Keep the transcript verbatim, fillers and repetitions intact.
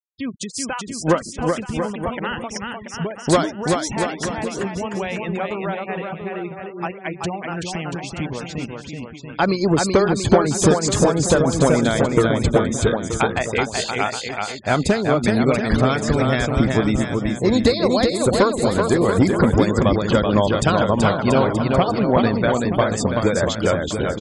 Dude, just stop, just stop right, right, people right, right, right, come on, come on. Right, right, right, right. One way and the other way. I, I don't understand what these people are saying. I mean, it was third and twenty-six, twenty-seven, twenty-nine, third and twenty-six. I'm telling you what, man, you're going to constantly have people these. And Dana White's the first one to do it. He complains about the judging all the time. I'm like, you know, you probably want to invest in buying some good extra judges.